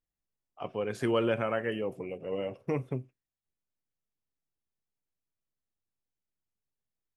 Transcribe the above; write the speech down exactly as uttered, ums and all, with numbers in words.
Ah, por eso igual de rara que yo, por lo que veo.